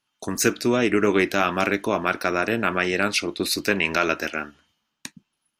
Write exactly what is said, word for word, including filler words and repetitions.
Kontzeptua hirurogeita hamarreko hamarkadaren amaieran sortu zuten Ingalaterran.